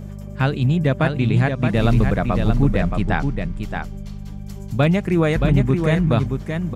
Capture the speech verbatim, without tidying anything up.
Hal ini dapat Hal dilihat ini dapat di dalam beberapa buku dan kitab. Banyak riwayat Banyak menyebutkan bahwa